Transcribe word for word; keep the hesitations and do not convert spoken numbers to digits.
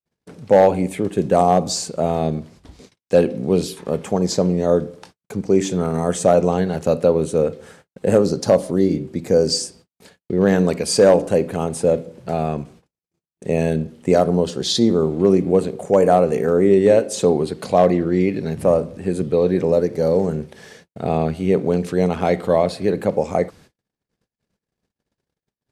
ball he threw to Dobbs um, that was a twenty-some yard completion on our sideline. I thought that was a that was a tough read because we ran like a sail type concept, um, and the outermost receiver really wasn't quite out of the area yet, so it was a cloudy read, and I thought his ability to let it go, and uh, he hit Winfrey on a high cross. He hit a couple high